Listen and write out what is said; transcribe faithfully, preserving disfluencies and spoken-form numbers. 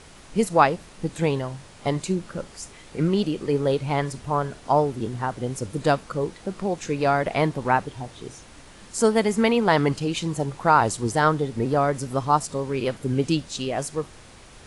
His wife, Petronio, and two cooks immediately laid hands upon all the inhabitants of the dove-cote, the poultry-yard, and the rabbit-hutches, so that as many lamentations and cries resounded in the yards of the hostelry of the Medici as were